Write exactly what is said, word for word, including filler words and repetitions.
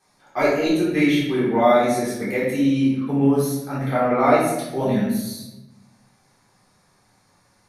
I ate a dish with rice, spaghetti, hummus, and caramelized onions.